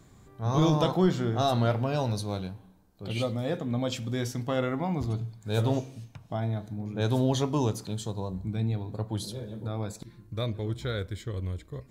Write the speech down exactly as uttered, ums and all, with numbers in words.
А-а-а. Был такой же. А, мы эр эм эл назвали. Точно. Когда на этом, на матче би ди эс Empire эр эм эл назвали? Да я думал... Понятно, уже. Да я думал, уже был этот скриншот, ладно. Да не был. Пропустим. Не, не был. Давай. Дан получает еще одно очко.